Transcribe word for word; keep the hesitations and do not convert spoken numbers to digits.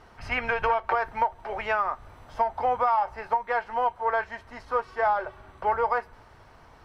Maxime ne doit pas être mort pour rien. Son combat, ses engagements pour la justice sociale, pour le respect